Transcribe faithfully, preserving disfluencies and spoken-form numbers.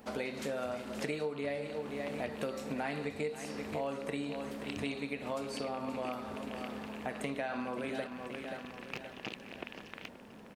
Played uh, three O D I. I took nine wickets, all three three wicket hauls. So I'm. Uh, I think I'm very lucky.